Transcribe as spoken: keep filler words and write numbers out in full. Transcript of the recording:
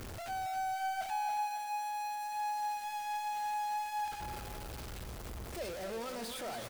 Okay, everyone, let's try.